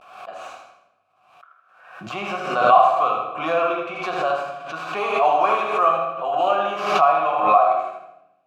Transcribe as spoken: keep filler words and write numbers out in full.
Jesus in the Gospel clearly teaches us to stay away from a worldly style of life.